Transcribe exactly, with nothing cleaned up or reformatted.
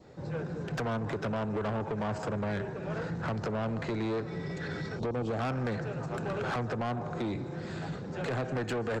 तमाम के तमाम गुनाहों को माफ़ फरमाए। हम तमाम के लिए दोनों जहान में हम तमाम की के हक़ में जो